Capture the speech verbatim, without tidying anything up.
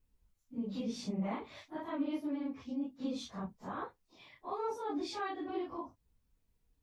girişinde. Zaten biliyorsun benim klinik giriş katta. Ondan sonra dışarıda böyle